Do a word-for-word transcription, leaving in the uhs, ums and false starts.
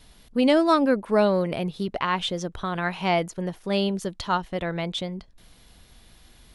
We no longer groan and heap ashes upon our heads when the flames of Tophet are mentioned.